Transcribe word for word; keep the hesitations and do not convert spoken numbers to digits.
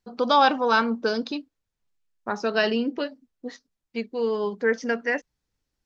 Toda hora eu vou lá no tanque, passo água limpa, fico torcendo até